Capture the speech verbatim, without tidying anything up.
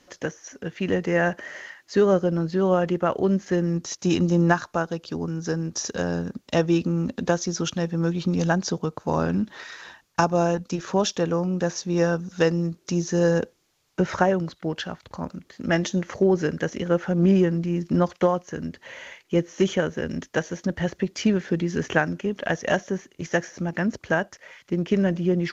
dass viele der Syrerinnen und Syrer, die bei uns sind, die in den Nachbarregionen sind, äh, erwägen, dass sie so schnell wie möglich in ihr Land zurück wollen. Aber die Vorstellung, dass wir, wenn diese Befreiungsbotschaft kommt, Menschen froh sind, dass ihre Familien, die noch dort sind, jetzt sicher sind, dass es eine Perspektive für dieses Land gibt. Als erstes, ich sage es mal ganz platt, den Kindern, die hier in die